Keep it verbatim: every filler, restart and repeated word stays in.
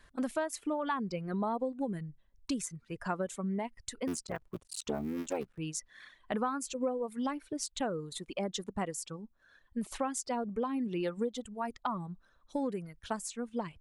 On the first floor landing, a marble woman, decently covered from neck to instep with stone draperies, advanced a row of lifeless toes to the edge of the pedestal, and thrust out blindly a rigid white arm holding a cluster of light.